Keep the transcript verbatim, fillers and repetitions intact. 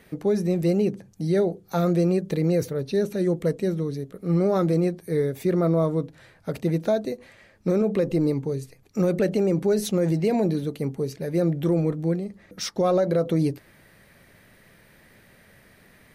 Impozit din venit. Eu am venit trimestrul acesta, eu plătesc douăzeci. Nu am venit, firma nu a avut activitate, noi nu plătim impozite. Noi plătim impozite și noi vedem unde duc impozitele. Avem drumuri bune, școala gratuită.